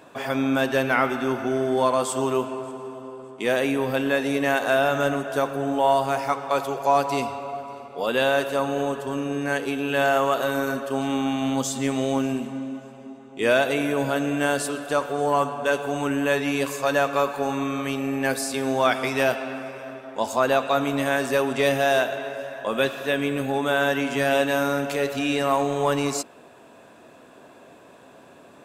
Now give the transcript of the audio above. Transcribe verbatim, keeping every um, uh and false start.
محمدًا عبده ورسوله. يا أيها الذين آمنوا اتقوا الله حق تقاته ولا تموتن إلا وأنتم مسلمون. يا أيها الناس اتقوا ربكم الذي خلقكم من نفس واحدة وخلق منها زوجها وبث منهما رجالا كثيرا ونساء